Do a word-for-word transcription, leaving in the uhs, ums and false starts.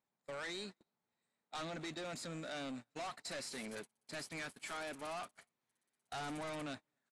three, I'm going to be doing some um, lock testing, the testing out the triad lock. Um, we're on a